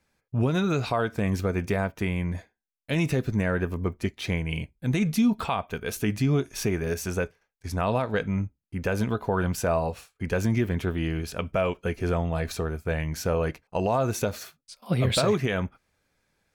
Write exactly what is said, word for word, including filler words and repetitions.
One of the hard things about adapting any type of narrative about Dick Cheney, and they do cop to this, they do say this, is that there's not a lot written. He doesn't record himself. He doesn't give interviews about like his own life sort of thing. So like a lot of the stuff about him,